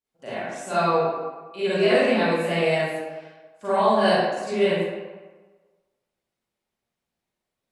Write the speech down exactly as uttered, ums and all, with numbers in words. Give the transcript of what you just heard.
there. So, you know, the other thing I would say is for all the students